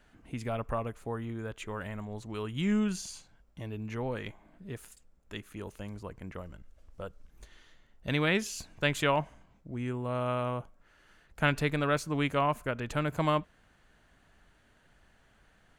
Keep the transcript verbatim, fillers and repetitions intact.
he's got a product for you that your animals will use and enjoy if they feel things like enjoyment. But anyways, thanks y'all. We'll uh, kind of taking the rest of the week off. Got Daytona come up.